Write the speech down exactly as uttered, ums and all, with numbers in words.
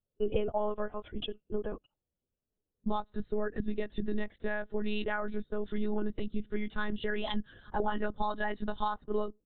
in all of our health regions, no doubt. Lots to sort as we get to the next uh, forty-eight hours or so for you. I want to thank you for your time, Sherry, and I wanted to apologize for the hospital